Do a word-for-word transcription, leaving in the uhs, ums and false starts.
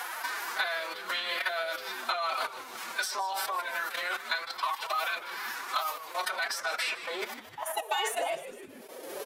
and we had uh, a small phone interview and talked about it, um, what the next step should be.